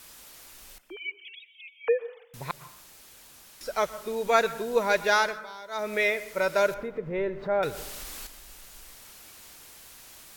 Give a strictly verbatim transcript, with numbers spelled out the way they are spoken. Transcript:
अक्टूबर दू हजार बारह में प्रदर्शित भेल छल।